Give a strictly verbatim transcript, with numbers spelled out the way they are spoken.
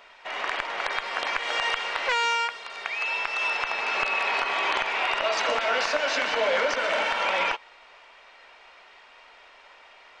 That's quite a reception for you, isn't it?